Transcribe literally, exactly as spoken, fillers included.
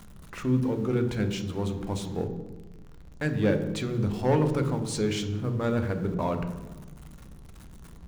truth or good intentions wasn't possible. And yet, during the whole of the conversation, her manner had been odd.